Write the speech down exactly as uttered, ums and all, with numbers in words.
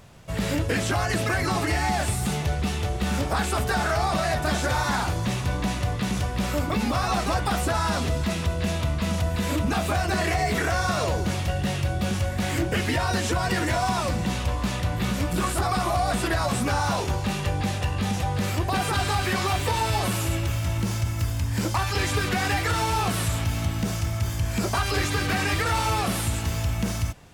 И Джонни спрыгнул вниз аж со второго этажа. Молодой пацан на фонаре играл, и пьяный Джонни в нем вдруг самого себя узнал. Пацан добил на фуз, отличный перегруз, отличный перегруз.